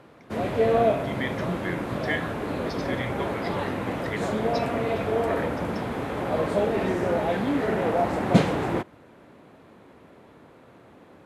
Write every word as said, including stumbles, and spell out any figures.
Die Methodenroute ist für den Doppelstock-Containertransport vorbereitet.